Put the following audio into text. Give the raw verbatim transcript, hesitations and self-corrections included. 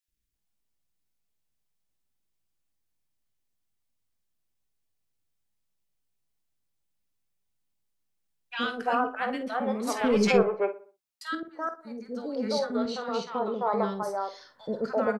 Ya kanki ben de tam onu söyleyecektim. Sosyal medyada o yaşanan şu anlık hayat, o kadar